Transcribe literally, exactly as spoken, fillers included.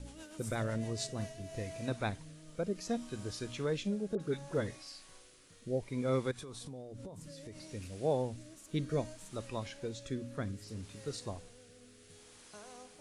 The Baron was slightly taken aback, but accepted the situation with a good grace. Walking over to a small box fixed in the wall, he dropped Laploshka's two francs into the slot.